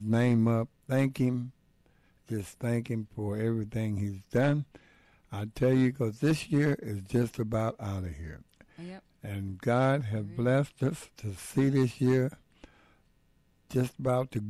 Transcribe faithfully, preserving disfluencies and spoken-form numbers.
name up, thank him, just thank him for everything he's done. I tell you, because this year is just about out of here. Yep. And God has blessed us to see this year just about to